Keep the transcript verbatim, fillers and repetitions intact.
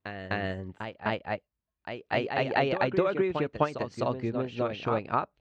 And, and I, I, I, I, I, I, I, I, I don't agree with your point that Saul Goodman's not showing up.